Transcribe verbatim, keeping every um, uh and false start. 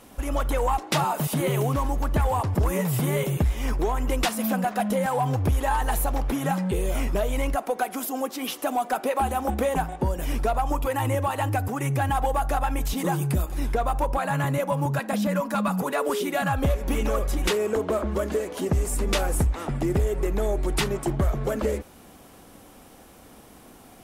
Limote wapafye uno mukuta wapwefye wonde ngasifanga kateya wa mupira ala sabupira yeah. Na inenga poka jusu muchinshita mwakapeba da mupera gaba mutwe na nebo alanka kurika nabo bakaba michira gaba popala na nebo mukata shero nkaba kuda bushira na mepinoti lelo ba one day kirisimas direde no opportunity ba one day